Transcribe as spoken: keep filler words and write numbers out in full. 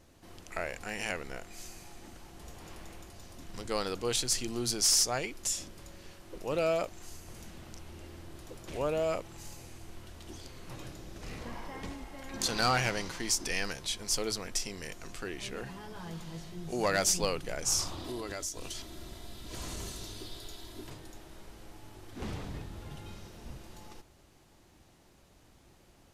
Alright, I ain't having that. I'm gonna go into the bushes. He loses sight. What up? What up? So now I have increased damage, and so does my teammate, I'm pretty sure. Ooh, I got slowed, guys. Ooh, I got slowed.